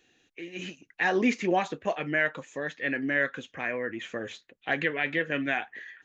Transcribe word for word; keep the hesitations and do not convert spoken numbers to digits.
he, at least he wants to put America first and America's priorities first. I give I give him that.